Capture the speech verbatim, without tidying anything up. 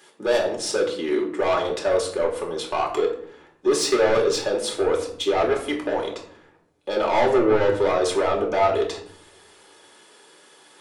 Then, said Hugh, drawing a telescope from his pocket, this hill is henceforth Geography Point, and all the world lies round about it.